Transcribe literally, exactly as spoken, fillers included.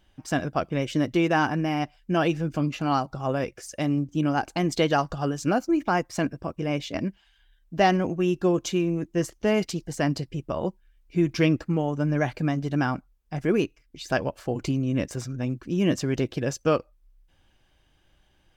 percent of the population that do that, and they're not even functional alcoholics, and you know that's end stage alcoholism, that's only five percent of the population. Then we go to there's thirty percent of people who drink more than the recommended amount every week, which is like what, fourteen units or something. Units are ridiculous, but